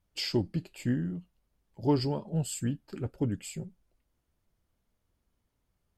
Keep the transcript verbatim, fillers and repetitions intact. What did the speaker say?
Shaw Pictures rejoint ensuite la production.